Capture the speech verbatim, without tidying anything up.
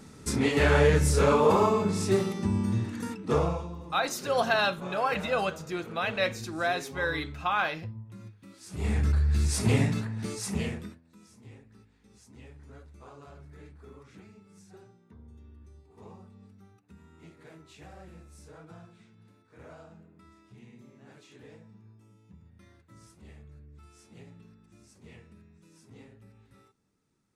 I still have no idea what to do with my next Raspberry Pi.